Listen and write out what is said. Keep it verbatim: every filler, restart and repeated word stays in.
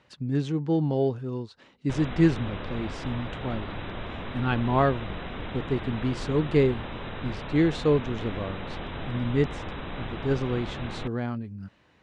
miserable molehills is a dismal place in the twilight, and I marvel that they can be so gay, these dear soldiers of ours, in the midst of the desolation surrounding them.